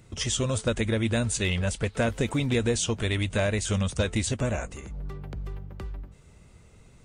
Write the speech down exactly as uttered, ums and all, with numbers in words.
Ci sono state gravidanze inaspettate, quindi adesso per evitare sono stati separati.